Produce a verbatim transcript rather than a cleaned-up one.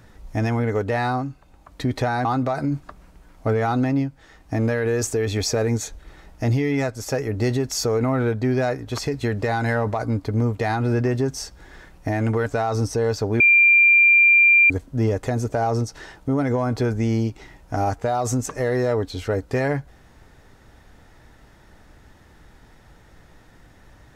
And then we're going to go down two times, on button or the on menu, and there it is. There's your settings. And here you have to set your digits. So in order to do that, you just hit your down arrow button to move down to the digits. And we're thousands there, so we the, the uh, tens of thousands. We want to go into the uh, thousands area, which is right there.